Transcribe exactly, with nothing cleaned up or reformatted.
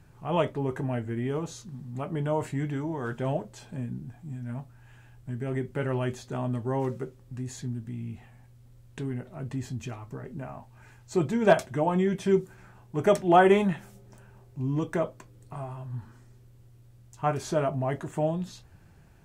I like the look of my videos. Let me know if you do or don't, and you know, maybe I'll get better lights down the road, but these seem to be doing a decent job right now. So do that. Go on YouTube, look up lighting, look up um, how to set up microphones.